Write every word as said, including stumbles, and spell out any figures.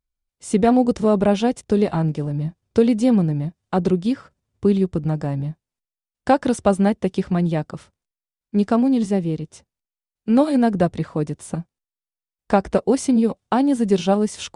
Себя могут воображать то ли ангелами, то ли демонами, а других – пылью под ногами. Как распознать таких маньяков? Никому нельзя верить. Но иногда приходится. Как-то осенью Аня задержалась в школе.